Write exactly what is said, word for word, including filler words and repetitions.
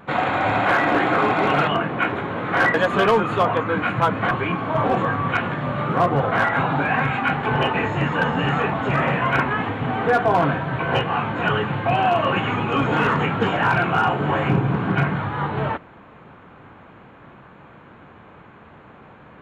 I guess they don't suck at this type of beat. Over. Trouble. Come back. This is a lizard tail. Step on it. I'm telling all you losers to get out of my way.